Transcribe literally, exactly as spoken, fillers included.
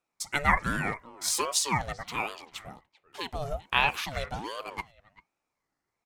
And they're even sincere libertarians, well, people who actually believe in them.